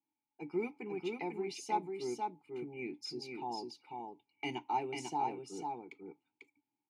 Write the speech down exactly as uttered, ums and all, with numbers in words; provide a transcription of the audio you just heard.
A group in which group every subgroup subgroup commutes is called, is called an Iwasawa group.